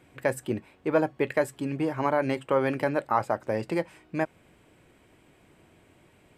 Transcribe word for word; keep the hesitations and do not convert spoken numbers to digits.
पेट का स्किन, ये वाला पेट का स्किन भी हमारा नेक्स्ट वेवन के अंदर आ सकता है। ठीक है, मैं